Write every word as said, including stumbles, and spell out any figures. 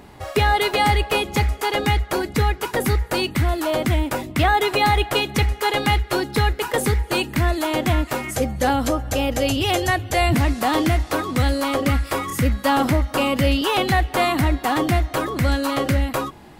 प्यार व्यार के चक्कर में तू चोट कसुती खा ले रे, प्यार व्यार के चक्कर में तू चोट कसुती खा ले रे। सीधा होके रहिए न ते हड्डा न तुड़वा ले रे, सीधा होके रहिए न ते हड्डा न